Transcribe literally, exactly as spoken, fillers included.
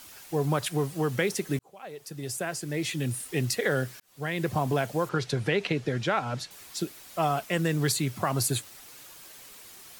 were much were, were basically quiet to the assassination and, and terror rained upon black workers to vacate their jobs, so, uh, and then receive promises